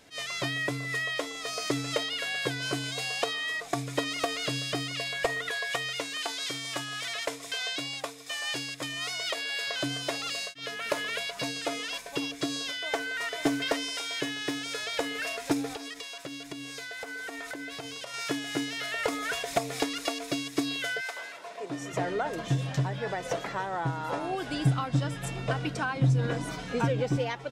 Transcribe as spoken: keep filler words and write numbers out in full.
Our lunch out here by Sakara. Oh, these are just appetizers. These are just the appetizers.